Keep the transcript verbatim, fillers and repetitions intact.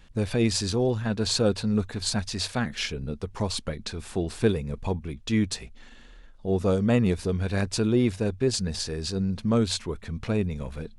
Their faces all had a certain look of satisfaction at the prospect of fulfilling a public duty, although many of them had had to leave their businesses and most were complaining of it.